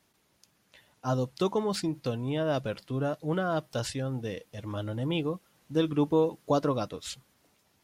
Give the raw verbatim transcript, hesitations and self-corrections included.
Adoptó como sintonía de apertura una adaptación de "Hermano enemigo" del grupo Cuatro Gatos.